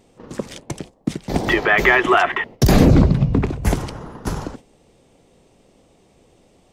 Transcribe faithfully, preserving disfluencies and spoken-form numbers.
Two bad guys left.